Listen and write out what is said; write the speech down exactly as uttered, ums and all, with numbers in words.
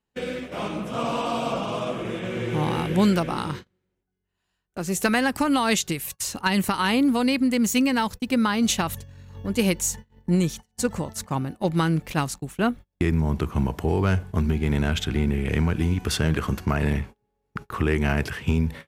Oh, wunderbar. Das ist der Mellerchor Neustift, ein Verein, wo neben dem Singen auch die Gemeinschaft und die Hetz nicht zu kurz kommen. Obmann Klaus Gufler. Jeden Montag haben wir Probe und wir gehen in erster Linie immer ich persönlich und meine Kollegen eigentlich hin,